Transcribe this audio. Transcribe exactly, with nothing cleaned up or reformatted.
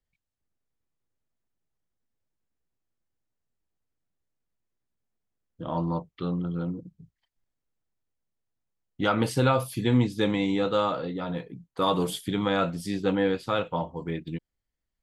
Ya anlattığın üzerine. Ya mesela film izlemeyi ya da e, yani daha doğrusu film veya dizi izlemeyi vesaire falan hobi ediniyor.